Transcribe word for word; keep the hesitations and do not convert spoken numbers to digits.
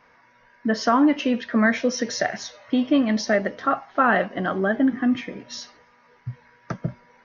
The song achieved commercial success, peaking inside the top five in eleven countries.